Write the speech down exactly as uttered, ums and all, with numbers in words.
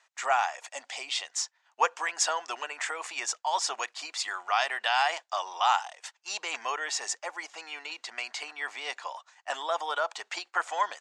drive, and patience. What brings home the winning trophy is also what keeps your ride or die alive. eBay Motors has everything you need to maintain your vehicle and level it up to peak performance.